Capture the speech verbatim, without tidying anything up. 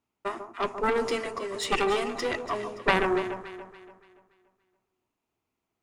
Apolo tiene como sirviente a un cuervo.